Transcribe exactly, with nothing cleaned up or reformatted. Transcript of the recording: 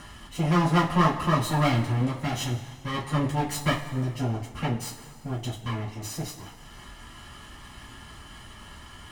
She held her cloak close around her in the fashion they had come to expect from the George Prince, who had just buried his sister.